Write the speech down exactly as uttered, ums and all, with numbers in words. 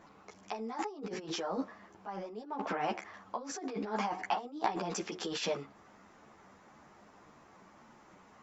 Another individual, by the name of Greg, also did not have any identification.